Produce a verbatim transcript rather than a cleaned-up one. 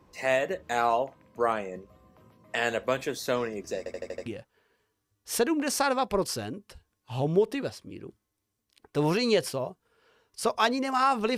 Ted, Al, Brian, and a bunch of Sony executives. sedmdesát dva procent hmoty vesmíru tvoří něco, co ani nemá vliv